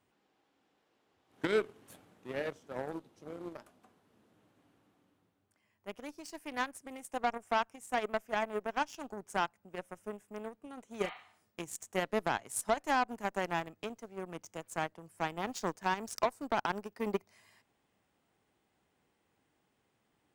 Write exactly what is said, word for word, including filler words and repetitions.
Gut, die ersten hundert schwimmen. Der griechische Finanzminister Varoufakis sei immer für eine Überraschung gut, sagten wir vor fünf Minuten, und hier ist der Beweis. Heute Abend hat er in einem Interview mit der Zeitung Financial Times offenbar angekündigt,